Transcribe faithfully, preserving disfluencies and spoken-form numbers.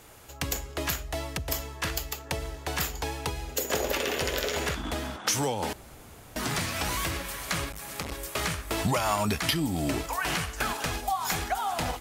Draw. Round two.